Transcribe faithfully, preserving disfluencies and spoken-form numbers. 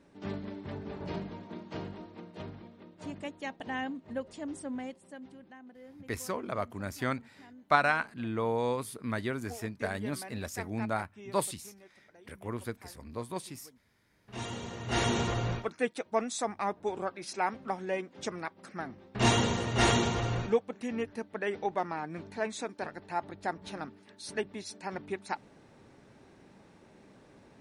Empezó la vacunación para los mayores de sesenta años en la segunda dosis. Recuerde usted que son dos dosis.